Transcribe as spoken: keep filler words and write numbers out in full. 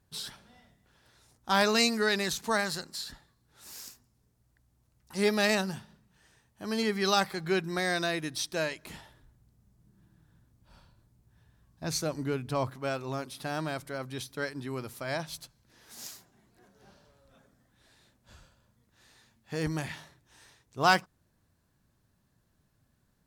I linger in His presence. Amen. How many of you like a good marinated steak? That's something good to talk about at lunchtime after I've just threatened you with a fast. Amen. Like